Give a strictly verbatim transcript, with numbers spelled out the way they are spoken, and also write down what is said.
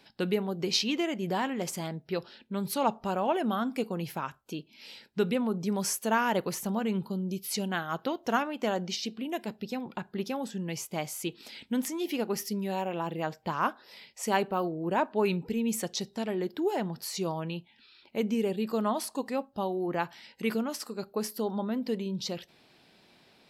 Dobbiamo decidere di dare l'esempio, non solo a parole ma anche con i fatti. Dobbiamo dimostrare questo amore incondizionato tramite la disciplina che applichiamo, applichiamo su noi stessi. Non significa questo ignorare la realtà. Se hai paura, puoi in primis accettare le tue emozioni e dire: riconosco che ho paura, riconosco che questo momento di incertezza